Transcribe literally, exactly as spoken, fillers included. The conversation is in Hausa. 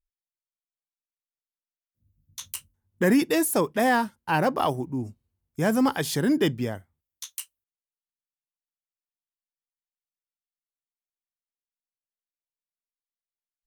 Ɗari ɗaya sau ɗaya a raba a huɗu ya zama ashirin da biyar.